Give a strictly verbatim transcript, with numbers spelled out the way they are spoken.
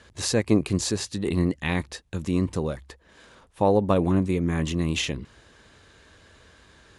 The second consisted in an act of the intellect, followed by one of the imagination.